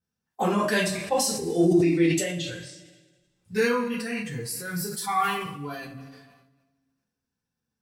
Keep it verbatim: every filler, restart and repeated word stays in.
are not going to be possible or will be really dangerous? They will be dangerous. There was a time when